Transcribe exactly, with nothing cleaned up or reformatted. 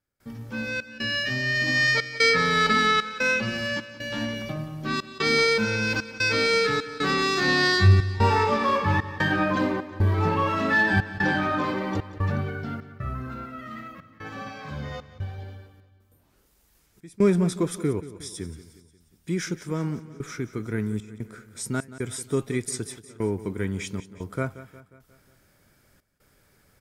Письмо из Московской области. Пишет вам бывший пограничник, снайпер сто тридцать второго пограничного полка